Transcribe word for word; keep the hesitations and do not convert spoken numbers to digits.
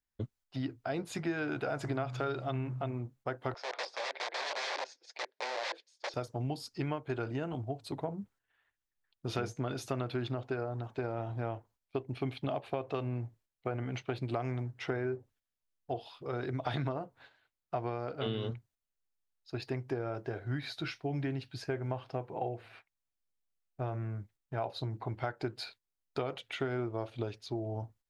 Die einzige, der einzige Nachteil an, an Bikeparks ist, es gibt Lifts. Das heißt, man muss immer pedalieren, um hochzukommen. Das heißt, man ist dann natürlich nach der, nach der ja, vierten, fünften Abfahrt dann bei einem entsprechend langen Trail auch äh, im Eimer. Aber ähm, mhm. so ich denke, der, der höchste Sprung, den ich bisher gemacht habe auf, ähm, ja, auf so einem Compacted Dirt Trail, war vielleicht so